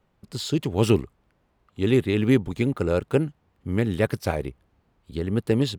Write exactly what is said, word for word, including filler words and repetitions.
تہٕ سۭتۍ وۄزُل ییٚلہ ریلوے بکنگ کلرکن مےٚ لیکہٕ ژارِ ییٚلہ مےٚ تٔمس